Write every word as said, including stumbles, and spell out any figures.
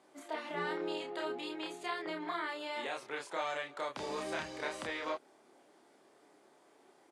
В інстаграмі тобі місця немає. Я збрив скоренько вуса, красиво